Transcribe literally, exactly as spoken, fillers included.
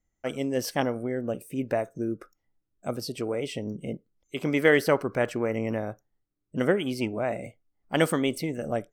in this kind of weird like feedback loop of a situation, it, it can be very self-perpetuating in a in a very easy way. I know for me too that like